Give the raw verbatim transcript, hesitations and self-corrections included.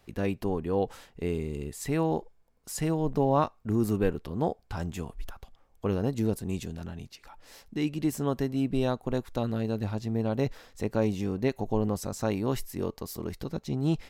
大統領、えー、セオ、セオドア・ルーズベルトの誕生日だと。これがね、じゅうがつにじゅうしちにちが。で、イギリスのテディベアコレクターの間で始められ、世界中で心の支えを必要とする人たちに